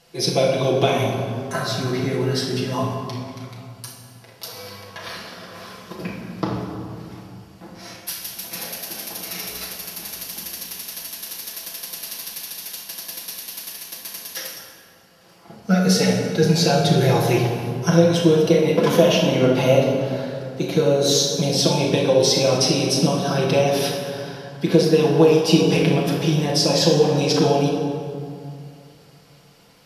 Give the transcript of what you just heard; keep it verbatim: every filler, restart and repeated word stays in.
It's about to go bang, as you hear when I switch it on. Like I said, it doesn't sound too healthy. I think it's worth getting it professionally repaired because, I mean, it's only a big old C R T, it's not high def. Because of their weight, you pick them up for peanuts. I saw one of these go on